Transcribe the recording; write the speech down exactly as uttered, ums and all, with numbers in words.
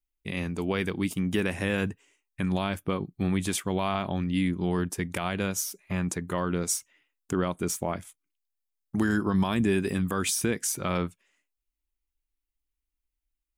and the way that we can get ahead in life, but when we just rely on you, Lord, to guide us and to guard us throughout this life. We're reminded in verse six of